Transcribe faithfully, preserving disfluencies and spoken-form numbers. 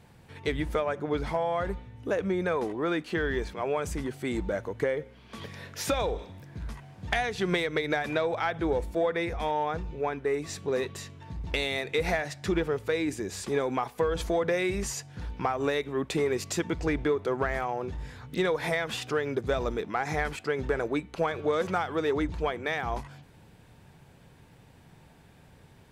If you felt like it was hard, let me know. Really curious. I want to see your feedback, okay? So, as you may or may not know, I do a four day on, one day split, and it has two different phases. You know, my first four days, my leg routine is typically built around, you know, hamstring development. My hamstring been a weak point. Well, it's not really a weak point now.